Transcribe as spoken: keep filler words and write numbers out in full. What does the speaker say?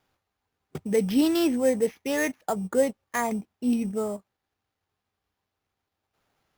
The genies were the spirits of good and evil.